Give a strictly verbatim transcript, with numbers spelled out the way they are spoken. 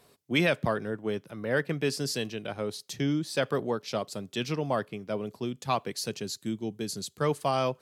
We have partnered with American Business Engine to host two separate workshops on digital marketing that will include topics such as Google Business Profile,